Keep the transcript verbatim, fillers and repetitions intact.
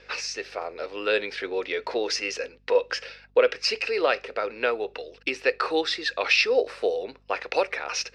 massive fan of learning through audio courses and books. What I particularly like about Knowable is that courses are short form, like a podcast,